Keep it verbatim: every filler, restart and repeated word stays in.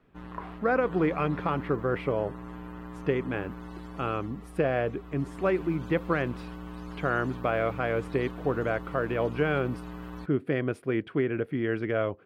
incredibly uncontroversial statement um, said in slightly different terms by Ohio State quarterback Cardale Jones, who famously tweeted a few years ago,